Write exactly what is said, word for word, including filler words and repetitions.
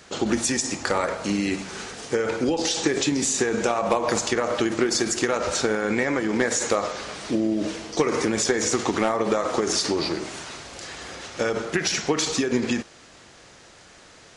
publicistika i uopšte čini se da Balkanski rat i Prvi svjetski rat nemaju mesta u kolektivnoj svesti srpskog naroda koje zaslužuju. Priču ću početi jednim pitanjem.